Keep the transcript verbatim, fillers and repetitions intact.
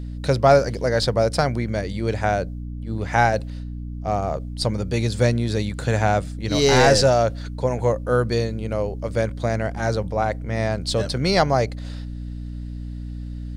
because by the, like I said, by the time we met, you had had you had uh, some of the biggest venues that you could have, you know, yeah. as a quote unquote urban, you know, event planner, as a black man. So yep. to me, I'm like,